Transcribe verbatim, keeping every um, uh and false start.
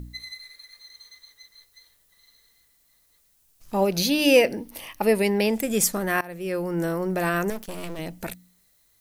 Oggi avevo in mente di suonarvi un, un brano che mi è